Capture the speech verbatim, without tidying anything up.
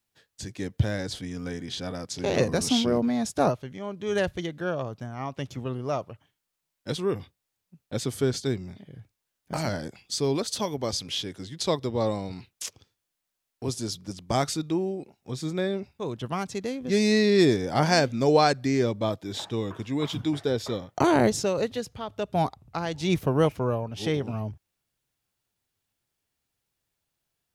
to get past for your lady. Shout out to you. Yeah, that's some shit. Real man stuff. If you don't do that for your girl, then I don't think you really love her. That's real. That's a fair statement. Yeah, all right, so let's talk about some shit because you talked about um, what's this this boxer dude? What's his name? Oh, Gervonta Davis. Yeah, yeah, yeah. I have no idea about this story. Could you introduce that, sir? All right, so it just popped up on I G for real, for real, on the Shade Room.